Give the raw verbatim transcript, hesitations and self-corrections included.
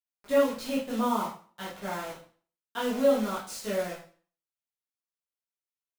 "Don't take them off," I cried. "I will not stir."